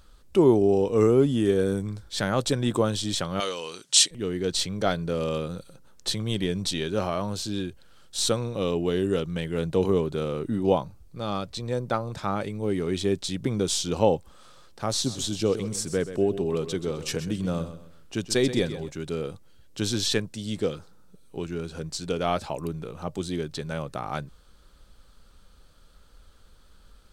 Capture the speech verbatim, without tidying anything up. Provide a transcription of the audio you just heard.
对我而言，想要建立关系，想要有有一个情感的亲密连结，这好像是生而为人每个人都会有的欲望。那今天当他因为有一些疾病的时候，他是不是就因此被剥夺了这个权利呢？就这一点，我觉得就是先第一个，我觉得很值得大家讨论的，它不是一个简单有答案。